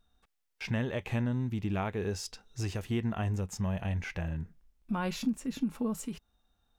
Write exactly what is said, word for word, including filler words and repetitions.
Schnell erkennen, wie die Lage ist, sich auf jeden Einsatz neu einstellen. Meistens ist ein Vorsicht